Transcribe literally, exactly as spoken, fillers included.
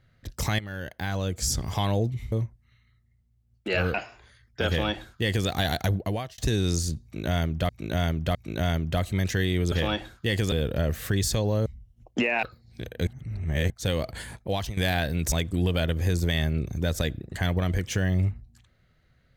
climber Alex Honnold. Yeah, or, definitely. Okay. Yeah, because I, I I watched his um doc, um, doc, um documentary. It was okay. Definitely. Yeah, because a, a free solo. Yeah. So uh, watching that and it's like live out of his van. That's like kind of what I'm picturing.